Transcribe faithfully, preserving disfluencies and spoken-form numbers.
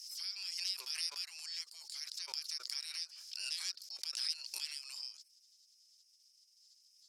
छ महिना बराबर मूल्यको खर्च बचत गरेर नगद उपधान बनाउनुहोस्।